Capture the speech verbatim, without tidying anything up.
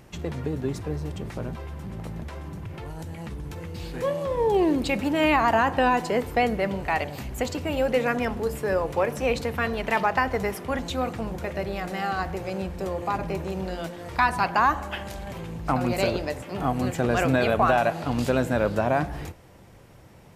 B doisprezece fără probleme. Mm, ce bine arată acest fel de mâncare. Să știi că eu deja mi-am pus o porție. Ștefan, e treaba ta, te descurci. Oricum bucătăria mea a devenit o parte din casa ta. Am Sau înțeles, invers? am înțeles, mă rog, nerăbdarea, am înțeles nerăbdarea.